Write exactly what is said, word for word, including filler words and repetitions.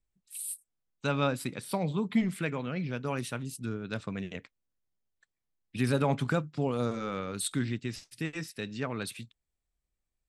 Ça va, c'est sans aucune flagornerie que j'adore les services de- d'Infomaniac. Je les adore en tout cas pour euh, ce que j'ai testé, c'est-à-dire la suite